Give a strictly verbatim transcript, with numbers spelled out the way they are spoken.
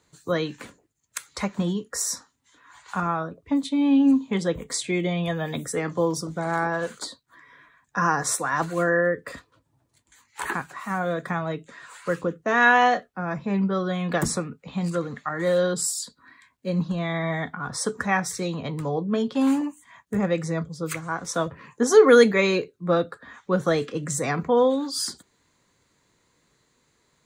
like techniques, uh, like pinching. Here's like extruding and then examples of that. Uh, slab work, how, how to kind of like work with that. Uh, hand building, got some hand building artists in here. Uh, slip casting and mold making. We have examples of that. So this is a really great book with like examples